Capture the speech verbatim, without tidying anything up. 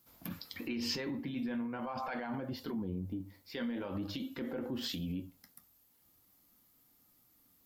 Esse utilizzano una vasta gamma di strumenti, sia melodici che percussivi.